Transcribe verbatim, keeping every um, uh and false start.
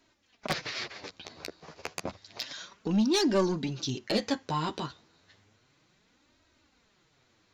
У меня, голубенький, это папа.